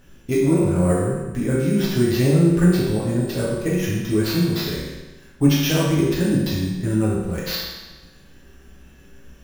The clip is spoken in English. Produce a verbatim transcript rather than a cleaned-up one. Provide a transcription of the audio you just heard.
It will, however, be of use to examine the principle and its application to a single state, which shall be attended to in another place.